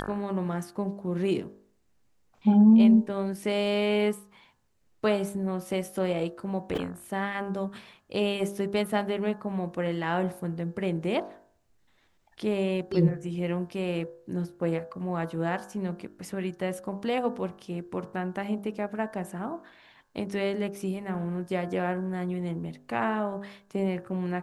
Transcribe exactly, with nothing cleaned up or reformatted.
como lo más concurrido. Mm, Entonces, pues no sé, estoy ahí como pensando, eh, estoy pensando irme como por el lado del Fondo Emprender, que pues nos sí. dijeron que nos podía como ayudar, sino que pues ahorita es complejo porque por tanta gente que ha fracasado, entonces le exigen a uno ya llevar un año en el mercado, tener como una